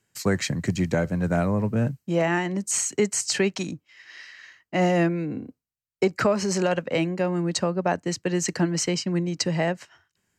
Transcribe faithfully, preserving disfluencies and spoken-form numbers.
affliction. Could you dive into that a little bit? Yeah, and it's it's tricky. Um, it causes a lot of anger when we talk about this, but it's a conversation we need to have.